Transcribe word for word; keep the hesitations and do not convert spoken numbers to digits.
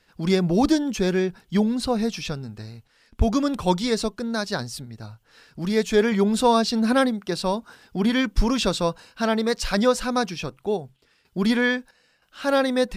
우리의 모든 죄를 용서해 주셨는데 복음은 거기에서 끝나지 않습니다. 우리의 죄를 용서하신 하나님께서 우리를 부르셔서 하나님의 자녀 삼아 주셨고 우리를 하나님의